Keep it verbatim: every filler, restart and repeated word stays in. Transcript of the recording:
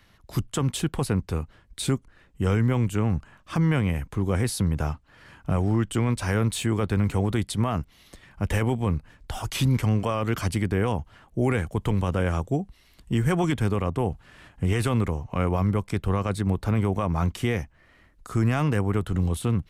구 점 칠 퍼센트, 즉 열 명 중 한 명에 불과했습니다. 우울증은 자연 치유가 되는 경우도 있지만 대부분 더 긴 경과를 가지게 되어 오래 고통받아야 하고 이 회복이 되더라도 예전으로 완벽히 돌아가지 못하는 경우가 많기에 그냥 내버려 두는 것은